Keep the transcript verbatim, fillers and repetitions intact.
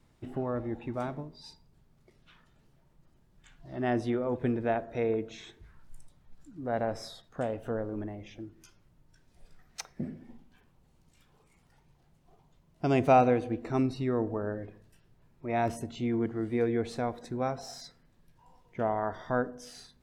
Four of your pew Bibles. And as you open to that page, let us pray for illumination. Heavenly Father, as we come to your word, we ask that you would reveal yourself to us, draw our hearts